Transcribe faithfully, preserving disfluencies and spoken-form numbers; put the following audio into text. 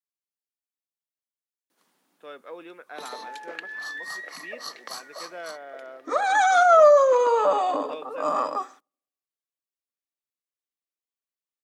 طيب اول يوم القلعه، بعد كده المتحف المصري الكبير، وبعد كده